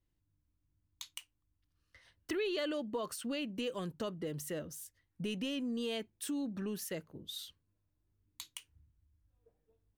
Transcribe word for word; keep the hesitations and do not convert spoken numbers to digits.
Three yellow box wey dey on top themselves dey dey near two blue circles.